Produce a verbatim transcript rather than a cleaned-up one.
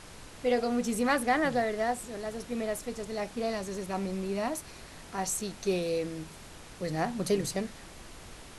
Pero con muchísimas ganas, la verdad, son las dos primeras fechas de la gira y las dos están vendidas, así que, pues nada, mucha ilusión.